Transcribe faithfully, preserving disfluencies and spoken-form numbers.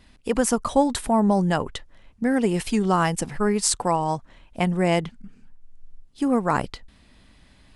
It was a cold formal note, merely a few lines of hurried scrawl, and read, "You are right.